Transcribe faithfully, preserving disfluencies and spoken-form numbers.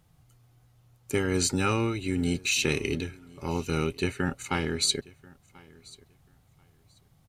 There is no unique shade, although different fire surfaces